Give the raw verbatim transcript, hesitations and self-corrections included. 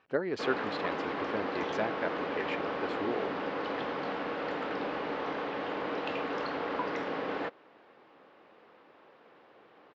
Various circumstances prevent the exact application of this rule.